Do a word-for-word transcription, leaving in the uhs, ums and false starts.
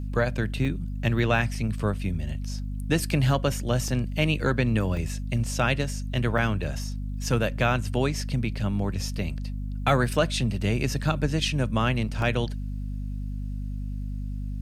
breath or two, and relaxing for a few minutes. This can help us lessen any urban noise inside us and around us, so that God's voice can become more distinct. Our reflection today is a composition of mine entitled